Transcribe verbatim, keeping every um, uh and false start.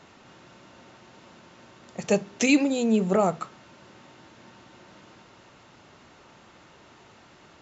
Это ты мне не враг.